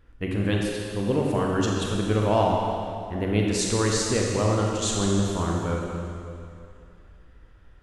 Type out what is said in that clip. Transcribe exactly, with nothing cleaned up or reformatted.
They convinced the little farmers it was for the good of all, and they made the story stick well enough to swing the farm boat.